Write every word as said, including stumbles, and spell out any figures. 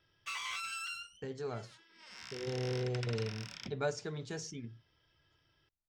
Ted Lasso. É, é basicamente assim.